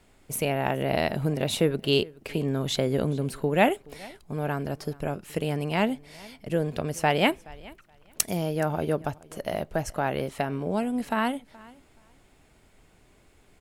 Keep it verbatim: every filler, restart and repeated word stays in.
organiserar hundratjugo kvinno-, tjej- och ungdomsjourer och några andra typer av föreningar runt om i Sverige. Jag har jobbat på S K R i fem år ungefär.